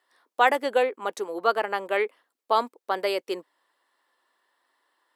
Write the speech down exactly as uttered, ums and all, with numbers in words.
படகுகள் மற்றும் உபகரணங்கள் பம்ப் பந்தயத்தின்